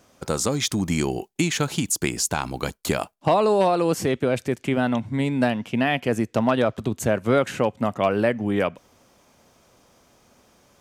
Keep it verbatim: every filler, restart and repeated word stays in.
A Zaj Stúdió és a Hitspace támogatja. Halló, halló, szép jó estét kívánunk mindenkinek! Ez itt a Magyar Producer Workshopnak a legújabb